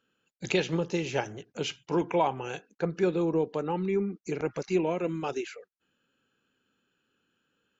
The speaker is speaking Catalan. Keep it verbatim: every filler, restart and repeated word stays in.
Aquest mateix any es proclama campió d'Europa en Òmnium i repetí l'or en Madison.